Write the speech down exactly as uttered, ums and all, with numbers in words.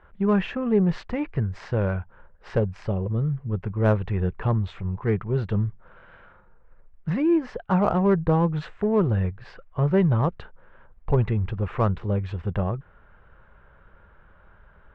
"You are surely mistaken, sir," said Solomon, with the gravity that comes from great wisdom. "These are our dog's fore legs, are they not?" pointing to the front legs of the dog.